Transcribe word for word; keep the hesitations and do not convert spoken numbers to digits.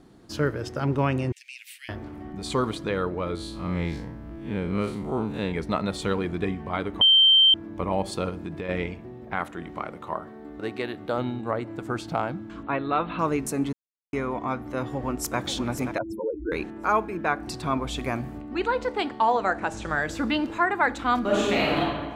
serviced. I'm going in to meet a friend. The service there was, I mean, you know, it's not necessarily the day you buy the car, but also the day after you buy the car. They get it done right the first time. I love how they'd send you the video of the whole inspection. I think that's really great. I'll be back to Tom Bush again. We'd like to thank all of our customers for being part of our Tom Bush family.